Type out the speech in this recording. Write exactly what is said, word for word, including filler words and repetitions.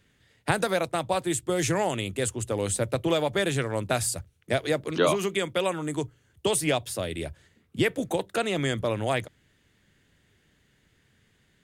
Häntä verrataan Patrice Bergeroniin keskusteluissa, että tuleva Bergeron on tässä. Ja, ja Suzuki on pelannut niin kuin tosi upsidea. Jepu Kotkaniemi on pelannut aika